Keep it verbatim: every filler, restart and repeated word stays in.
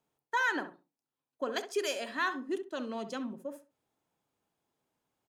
tanam ko lacciri e haa hirtonno jamma fof